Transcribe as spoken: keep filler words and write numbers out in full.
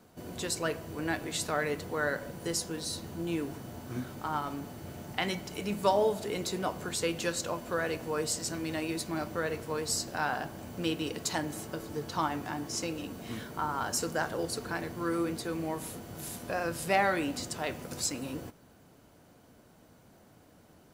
Just like when Nightwish started, where this was new. Mm-hmm. um, and it, it evolved into not per se just operatic voices. I mean, I use my operatic voice uh, maybe a tenth of the time I'm singing. Mm-hmm. uh, so that also kind of grew into a more v uh, varied type of singing.